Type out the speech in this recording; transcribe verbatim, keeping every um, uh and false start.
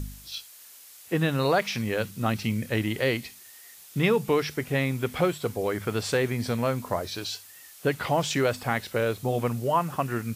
In an election year, nineteen eighty-eight, Neil Bush became the poster boy for the savings and loan crisis that cost U S taxpayers more than one hundred